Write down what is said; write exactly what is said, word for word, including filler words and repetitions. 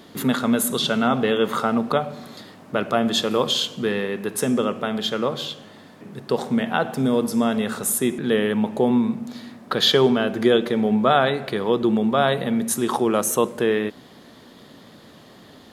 לפני חמש עשרה שנה, בערב חנוכה, ב-אלפיים ושלוש, בדצמבר אלפיים ושלוש, בתוך מעט מאוד זמן יחסית למקום קשה ומאתגר כמומבאי, כהודו מומבאי, הם הצליחו לעשות